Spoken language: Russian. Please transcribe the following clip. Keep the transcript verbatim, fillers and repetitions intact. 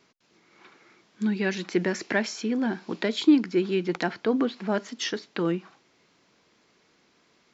ну я же тебя спросила уточни где едет автобус двадцать шестой